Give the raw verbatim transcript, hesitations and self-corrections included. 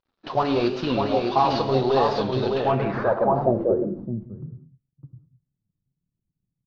twenty eighteen will possibly live into the twenty-second century.